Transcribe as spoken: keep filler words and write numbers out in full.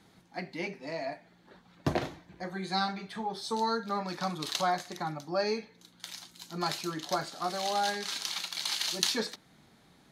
I dig that. Every zombie tool sword normally comes with plastic on the blade, unless you request otherwise. It's just